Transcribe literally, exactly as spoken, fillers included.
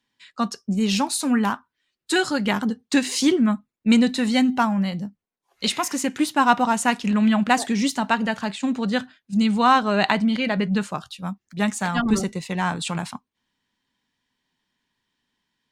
Quand des gens sont là, te regardent, te filment, mais ne te viennent pas en aide. Et je pense que c'est plus par rapport à ça qu'ils l'ont mis en place que juste un parc d'attractions pour dire « venez voir, euh, admirer la bête de foire », tu vois. Bien que ça a un peu cet effet-là euh, sur la fin.